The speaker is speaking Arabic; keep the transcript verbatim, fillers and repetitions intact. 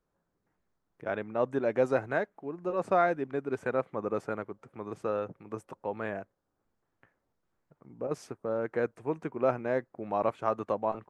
يعني بنقضي الاجازة هناك والدراسة عادي بندرس هنا في مدرسة. انا كنت في مدرسة مدرسة القومية يعني. بس فكانت طفولتي كلها هناك وما اعرفش حد طبعا.